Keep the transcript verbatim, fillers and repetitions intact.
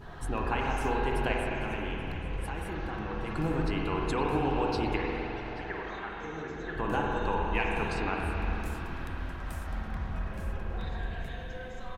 の開発をお手伝いするために最先端のテクノロジーと情報を用いて事業の発展となることを約束します。